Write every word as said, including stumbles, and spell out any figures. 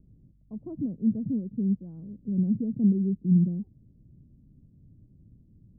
Of course, my impression will change uh, when I hear somebody use Tinder.